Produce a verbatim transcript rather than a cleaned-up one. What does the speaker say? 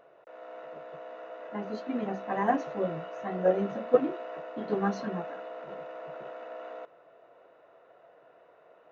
Las dos primeras paradas fueron San Lorenzo Poli y Tommaso Napa.